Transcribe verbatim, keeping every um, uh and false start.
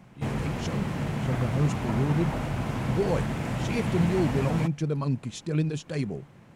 You think so? Said the host bewildered. Boy, see if the mule belonging to the monkey's still in the stable.